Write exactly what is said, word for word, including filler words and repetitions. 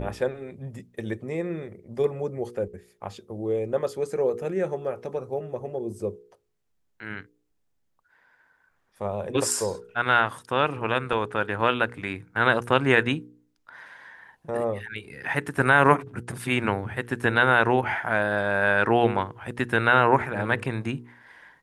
عشان دي الاتنين دول مود مختلف عش... وانما سويسرا وايطاليا هم يعتبر هم هم بالظبط. امم فانت بص، اختار. انا هختار هولندا وايطاليا. هقول لك ليه. انا ايطاليا دي اه. يعني حته ان انا اروح بورتوفينو، وحته ان انا اروح آه، روما، وحته ان انا اروح مم. الاماكن دي.